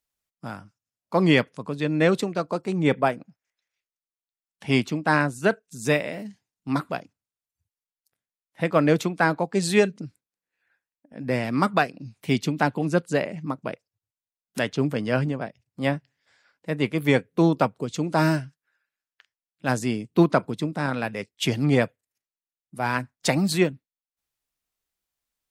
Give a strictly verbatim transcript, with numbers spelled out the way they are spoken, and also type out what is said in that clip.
À, có nghiệp và có duyên. Nếu chúng ta có cái nghiệp bệnh thì chúng ta rất dễ mắc bệnh. Thế còn nếu chúng ta có cái duyên để mắc bệnh thì chúng ta cũng rất dễ mắc bệnh. Đại chúng phải nhớ như vậy nhé. Thế thì cái việc tu tập của chúng ta là gì? Tu tập của chúng ta là để chuyển nghiệp và tránh duyên.